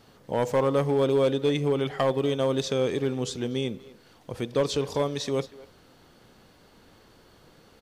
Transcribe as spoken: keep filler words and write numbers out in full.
وغفر له ولوالديه وللحاضرين ولسائر المسلمين. وفي الدرس الخامس